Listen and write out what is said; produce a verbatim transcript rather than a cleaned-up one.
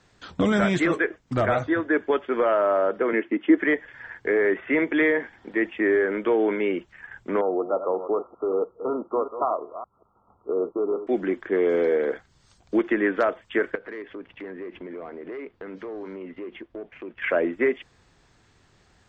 Domnule ministru, de, da, ca pilde pot să vă dau niște cifre uh, simple. Deci în două mii nouă, dacă au fost uh, în total uh, pe Republic uh, utilizați circa trei sute cincizeci milioane de lei, în două mii zece opt sute șaizeci,